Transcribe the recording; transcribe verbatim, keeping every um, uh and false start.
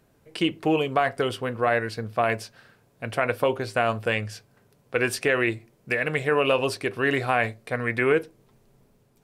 keep pulling back those Wind Riders in fights and trying to focus down things. But it's scary. The enemy hero levels get really high. Can we do it?